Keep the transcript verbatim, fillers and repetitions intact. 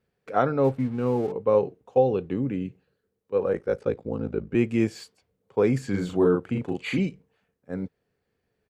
I don't know if you know about Call of Duty, but like that's like one of the biggest places where people cheat. And